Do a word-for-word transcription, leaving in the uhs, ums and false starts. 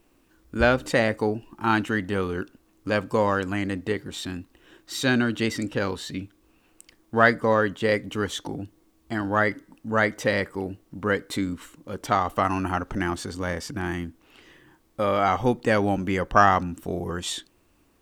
Left tackle, Andre Dillard. Left guard, Landon Dickerson. Center, Jason Kelsey. Right guard, Jack Driscoll. And right right tackle, Brett Tooth. A Tough. I don't know how to pronounce his last name. Uh, I hope that won't be a problem for us.